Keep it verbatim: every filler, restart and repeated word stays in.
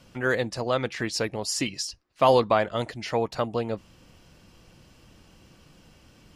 and telemetry signals ceased, followed by an uncontrolled tumbling of